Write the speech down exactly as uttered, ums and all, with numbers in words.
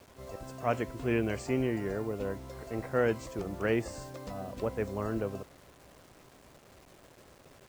It's a project completed in their senior year where they're encouraged to embrace uh, what they've learned over the